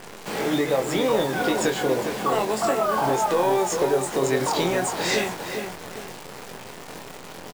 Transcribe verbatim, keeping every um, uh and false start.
Legalzinho? O que, que você achou? Não, gostei. Gostou? Escolheu as tuas revistinhas? Sim.